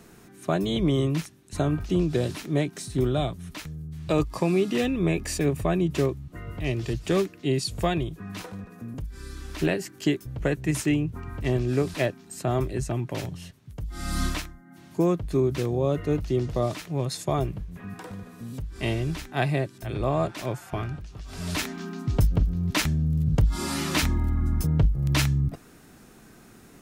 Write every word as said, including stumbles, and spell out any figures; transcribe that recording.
Funny means something that makes you laugh. A comedian makes a funny joke and the joke is funny. Let's keep practicing and look at some examples. Go to the water theme park was fun, and I had a lot of fun.